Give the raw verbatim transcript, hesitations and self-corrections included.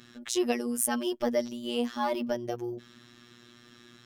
ಪಕ್ಷಿಗಳು ಸಮೀಪದಲ್ಲಿಯೇ ಹಾರಿ ಬಂದವು.